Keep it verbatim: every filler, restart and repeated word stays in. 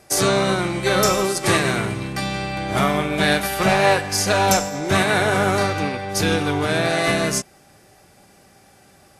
Sun goes down on that flat top mountain to the west.